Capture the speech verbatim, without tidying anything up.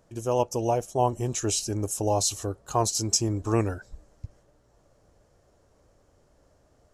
He developed a lifelong interest in the philosopher Constantin Brunner.